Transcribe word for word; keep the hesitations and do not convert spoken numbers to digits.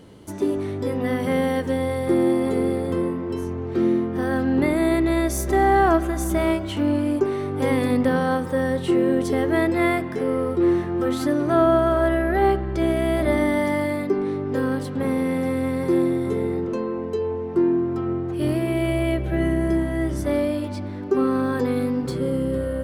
In the heavens, a minister of the sanctuary and of the true tabernacle, which the Lord erected and not man. Hebrews eight, one and two.